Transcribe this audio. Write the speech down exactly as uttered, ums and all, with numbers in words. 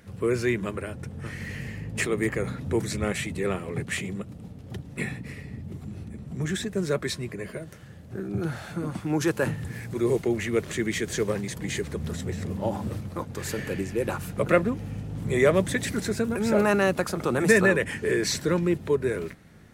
Poezii mám rád. Člověka povznáší, dělá ho lepším. Můžu si ten zápisník nechat? Můžete. Budu ho používat při vyšetřování spíše v tomto smyslu. No, no to jsem tedy zvědav. Opravdu? Já vám přečtu, co jsem napsal. Ne, ne, tak jsem to nemyslel. Ne, ne, ne. Stromy podél